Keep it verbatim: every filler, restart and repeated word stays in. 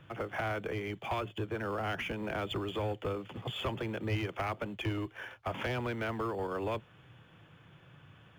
have had a positive interaction as a result of something that may have happened to a family member or a loved